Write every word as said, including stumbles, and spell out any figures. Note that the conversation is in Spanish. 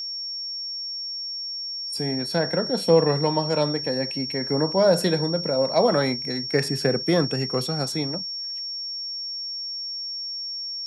Sí, o sea, creo que zorro es lo más grande que hay aquí, que, que uno pueda decir es un depredador. Ah, bueno, y que, que si serpientes y cosas así, ¿no?